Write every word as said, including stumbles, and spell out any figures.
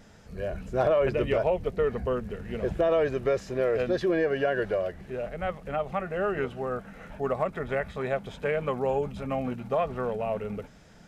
Yeah, it's not always and then the you hope that there's a bird there, you know. It's not always the best scenario, and, especially when you have a younger dog. Yeah, and I've and I've hunted areas where where the hunters actually have to stay on the roads and only the dogs are allowed in. The